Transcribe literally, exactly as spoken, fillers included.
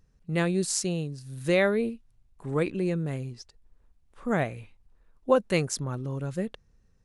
Now you seem very greatly amazed. Pray, what thinks my lord of it?